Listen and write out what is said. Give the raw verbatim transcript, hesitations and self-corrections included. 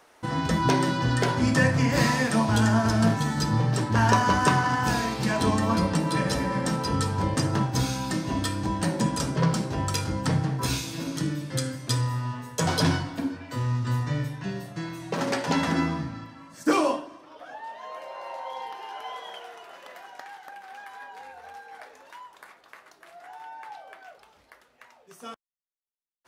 Y te quiero más. Ay, te adoro, mujer. ¡Stop!